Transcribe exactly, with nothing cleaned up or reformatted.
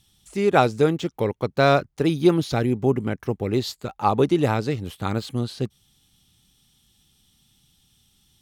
ریاستٕچ راجدھانی چھےٚ کولکتہ، ترٛیٚیِم ساروِی بوٚڑ میٹروپولس تہٕ آبٲدی لحاظٕہ ہندوستانس منٛز